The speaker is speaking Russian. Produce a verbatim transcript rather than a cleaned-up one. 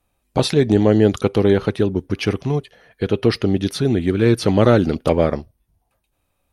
Последний момент, который я хотел бы подчеркнуть, это то, что медицина является моральным товаром.